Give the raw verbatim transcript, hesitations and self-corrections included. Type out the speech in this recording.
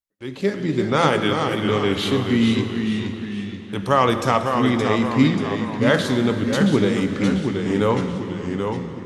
They can't be denied that, you know, they should be, they're probably top three in the A P. They're actually the number two in the A P, you know, you know.